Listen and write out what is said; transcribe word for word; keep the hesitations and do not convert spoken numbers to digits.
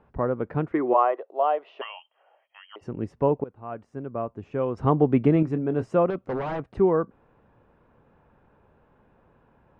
part of a countrywide live show. I recently spoke with Hodgson about the show's humble beginnings in Minnesota, the live tour,